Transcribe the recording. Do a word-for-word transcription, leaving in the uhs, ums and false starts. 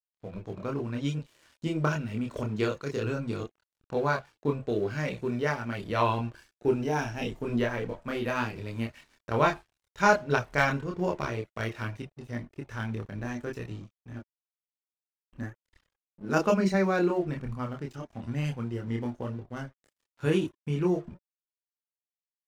ผมผมก็รู้นะยิ่งยิ่งบ้านไหนมีคนเยอะก็จะเรื่องเยอะเพราะว่าคุณปู่ให้คุณย่าไม่ยอมคุณย่าให้คุณยายบอกไม่ได้อะไรเงี้ยแต่ว่าถ้าหลักการทั่วๆไปไปทางทิศทิศทางเดียวกันได้ก็จะดีนะครับนะแล้วก็ไม่ใช่ว่าลูกเนี่ยเป็นความรับผิดชอบของแม่คนเดียวมีบางคนบอกว่าเฮ้ยมีลูก